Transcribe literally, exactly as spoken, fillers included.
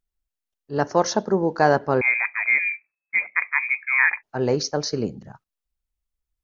La força provocada pel a l'eix del cilindre.